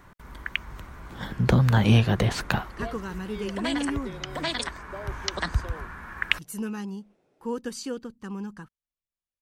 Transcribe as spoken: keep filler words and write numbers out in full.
どんな映画ですか？過去がまるで夢のような。いつの間にこう年を取ったものか